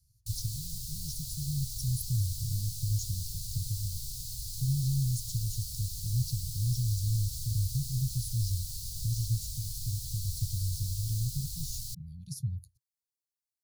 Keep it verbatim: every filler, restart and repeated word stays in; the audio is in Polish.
Mały rysunek.